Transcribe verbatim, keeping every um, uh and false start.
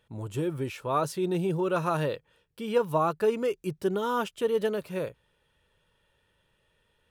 मुझे विश्वास ही नहीं हो रहा है कि यह वाकई में इतना आश्चर्यजनक है।